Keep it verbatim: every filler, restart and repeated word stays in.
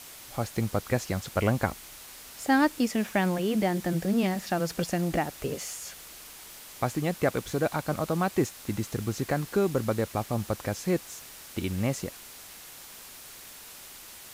hosting podcast yang super lengkap. Sangat user-friendly dan tentunya seratus persen gratis. Pastinya tiap episode akan otomatis didistribusikan ke berbagai platform podcast hits di Indonesia.